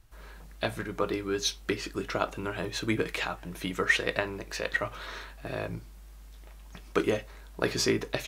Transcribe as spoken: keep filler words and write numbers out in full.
Everybody was basically trapped in their house, a wee bit of cabin fever set in, et cetera. Um, but yeah, like I said, if